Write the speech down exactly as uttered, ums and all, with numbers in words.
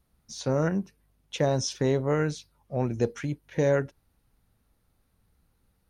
Concerned, chance favors only the prepared.